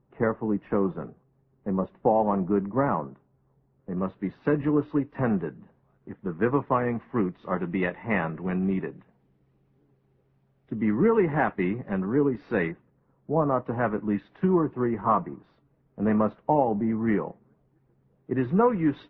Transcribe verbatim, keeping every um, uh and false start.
carefully chosen. They must fall on good ground. They must be sedulously tended if the vivifying fruits are to be at hand when needed. To be really happy and really safe, one ought to have at least two or three hobbies, and they must all be real. It is no use